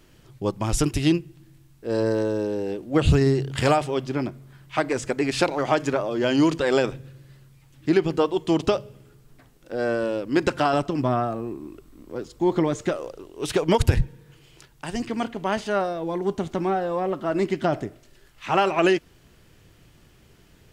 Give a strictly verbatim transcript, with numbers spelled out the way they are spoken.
waad mahadsantihiin wixii khilaaf oo jirana xagga iska dhig sharci waxa jira oo yaanyuurta ay leedahay hilib hadaad u tuurto mid qaadato ma isku kale iska iska moqtay adinka marka baasha waa lagu tartamaa waa la qaaninki qaatay xalaal calayk